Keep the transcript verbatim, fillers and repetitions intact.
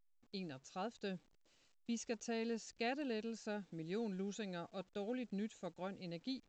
enogtredivte Vi skal tale skattelettelser, millionlussinger og dårligt nyt for grøn energi,